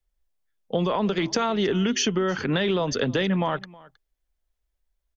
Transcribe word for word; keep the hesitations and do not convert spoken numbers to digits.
Onder andere Italië, Luxemburg, Nederland en Denemarken